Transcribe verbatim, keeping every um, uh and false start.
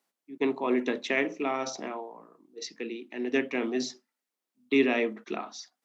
you can call it a child class, or basically another term is derived class.